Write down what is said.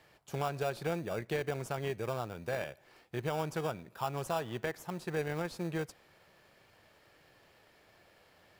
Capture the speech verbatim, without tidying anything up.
중환자실은 열 개 병상이 늘어나는데 이 병원 측은 간호사 이백삼십여 명을 신규